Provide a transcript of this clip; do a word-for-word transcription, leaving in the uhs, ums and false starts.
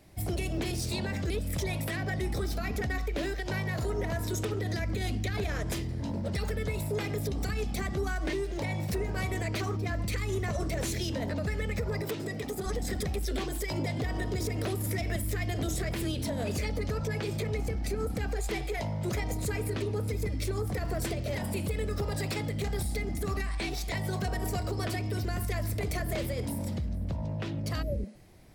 Gegen dich, ihr macht nichts Klicks, aber lüg ruhig weiter. Nach dem Hören meiner Runde hast du stundenlang gegeiert. Und auch in der nächsten langest du weiter nur am Lügen, denn für meinen Account hier hat keiner unterschrieben. Aber wenn mein Account mal gefunden wird, gibt es eine Unterschrift, vergisst du dummes Ding, denn dann wird mich ein großes Label zeigen, du Scheißniete. Ich rappe Gottlike, ich kann mich im Kloster verstecken. Du rappst scheiße, du musst dich im Kloster verstecken. Dass die Szene nur Kummerjack rettet kann, das stimmt sogar echt. Also wenn man das Wort Kummerjack durch Master Spitter ersetzt. Time.